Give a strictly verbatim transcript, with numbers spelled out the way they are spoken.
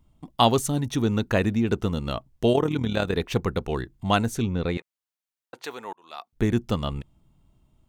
അവസാനിച്ചുവെന്ന് കരുതിയിടത്തുനിന്ന് പോറലുമില്ലാതെ രക്ഷപ്പെട്ടപ്പോൾ മനസ്സിൽ നിറയെ പടച്ചവനോടുള്ള പെരുത്ത നന്ദി